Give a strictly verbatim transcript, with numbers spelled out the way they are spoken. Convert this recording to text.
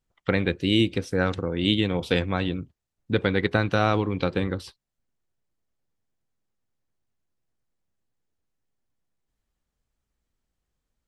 frente a ti, que se arrodillen o se desmayen. Depende de qué tanta voluntad tengas.